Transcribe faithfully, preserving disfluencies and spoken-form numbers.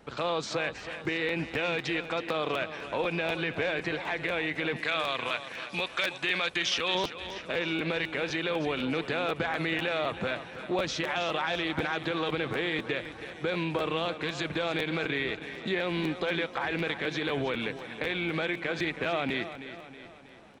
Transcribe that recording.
خاصة بإنتاج قطر. هنا اللي فات الحقائق الابكار. مقدمة الشوط المركز الأول نتابع ميلاف وشعار علي بن عبد الله بن فهيد بن براك الزبداني المري ينطلق على المركز الأول. المركز الثاني